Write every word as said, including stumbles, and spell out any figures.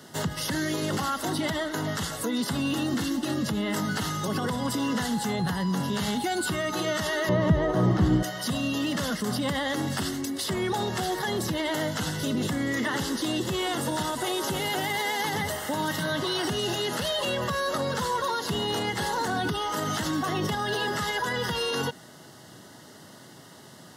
十一花从前，随行兵并肩，多少柔情难绝难填圆缺点。记得书签，是梦不肯写，提笔时燃起夜所飞剑。我这一粒滴梦都落雪的夜，身败脚印徘徊谁家。